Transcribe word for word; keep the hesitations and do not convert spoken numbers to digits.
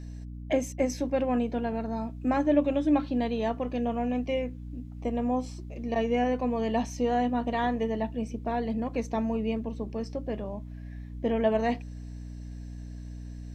Es es súper bonito, la verdad. Más de lo que uno se imaginaría, porque normalmente tenemos la idea de como de las ciudades más grandes, de las principales, ¿no? Que están muy bien, por supuesto, pero, pero la verdad es